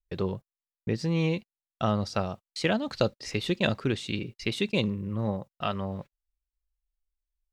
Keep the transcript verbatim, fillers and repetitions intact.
けど、別に、あのさ、知らなくたって接種券は来るし、接種券の、あの、